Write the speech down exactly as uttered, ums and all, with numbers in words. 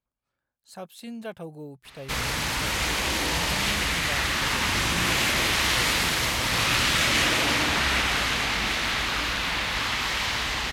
साबसिन जाथावगौ फिथाइ मोन्नो थाखाय नोंथांनि एबा